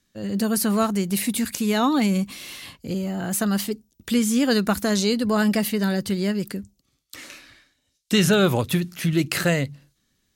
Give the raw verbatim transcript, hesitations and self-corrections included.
de recevoir des, des futurs clients et, et euh, ça m'a fait plaisir de partager, de boire un café dans l'atelier avec eux. Tes œuvres, tu, tu les crées